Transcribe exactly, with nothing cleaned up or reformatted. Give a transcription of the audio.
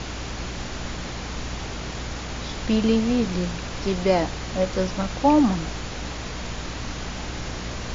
Спили-Вилли, тебя это знакомо?